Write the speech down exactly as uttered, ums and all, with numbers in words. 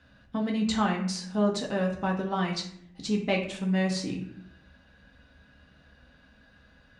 How many times, hurled to earth by the light, had he begged for mercy?